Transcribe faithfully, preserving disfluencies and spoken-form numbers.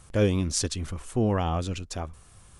going and sitting for four hours at a tavern.